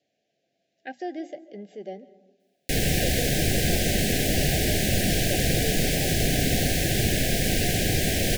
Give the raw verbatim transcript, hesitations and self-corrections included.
After this incident,